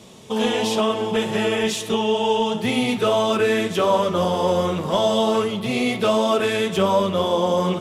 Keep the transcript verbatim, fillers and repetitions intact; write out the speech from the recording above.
شان بهشت و دیدار جانان های دیدار جانان